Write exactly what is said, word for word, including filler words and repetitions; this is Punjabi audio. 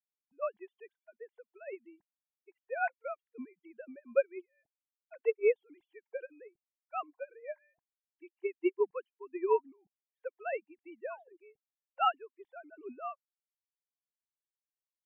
ਲੌਜਿਸਟਿਕਸ ਅਤੇ ਸਪਲਾਈ ਦੀ ਇਖਤਿਆਰ ਪ੍ਰਾਪਤ ਕਮੇਟੀ ਦਾ ਮੈਂਬਰ ਵੀ ਹੈ ਅਤੇ ਇਹ ਸੁਨਿਸ਼ਚਿਤ ਕਰਨ ਲਈ ਕੰਮ ਕਰ ਰਿਹਾ ਹੈ ਕਿ ਖੇਤੀ ਉਪਜ ਉਦਯੋਗ ਨੂੰ ਸਪਲਾਈ ਕੀਤੀ ਜਾ ਸਕੇ ਤਾਂ ਜੋ ਕਿਸਾਨਾਂ ਨੂੰ ਲਾਭ